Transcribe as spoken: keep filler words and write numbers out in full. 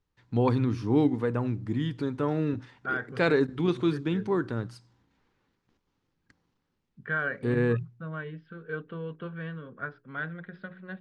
morre no jogo, vai dar um grito. Então, Ah, é, com cara, é certeza, duas com coisas bem certeza. importantes. Cara, em É, relação a isso, eu tô, tô vendo as- mais uma questão financeira.